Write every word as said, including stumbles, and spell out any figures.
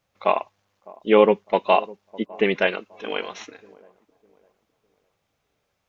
か、ヨーロッパか行ってみたいなって思いますね。